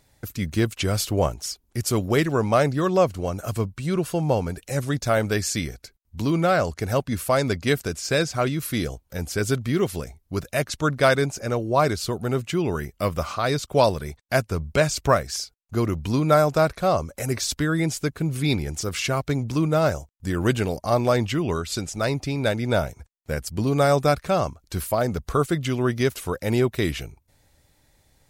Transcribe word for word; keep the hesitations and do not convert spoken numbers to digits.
If you give just once, it's a way to remind your loved one of a beautiful moment every time they see it. Blue Nile can help you find the gift that says how you feel and says it beautifully, with expert guidance and a wide assortment of jewelry of the highest quality at the best price. Go to Blue Nile dot com and experience the convenience of shopping Blue Nile, the original online jeweler since nineteen ninety-nine. That's Blue Nile dot com to find the perfect jewelry gift for any occasion.